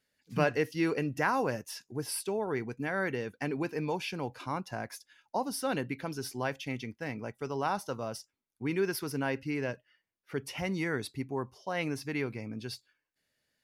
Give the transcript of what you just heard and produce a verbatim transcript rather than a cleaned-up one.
But if you endow it with story, with narrative, and with emotional context, all of a sudden it becomes this life-changing thing. Like for The Last of Us, we knew this was an I P that for ten years people were playing this video game and just